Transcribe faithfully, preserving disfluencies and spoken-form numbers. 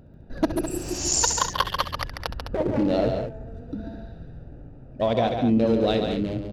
No. Oh, I got no light on me.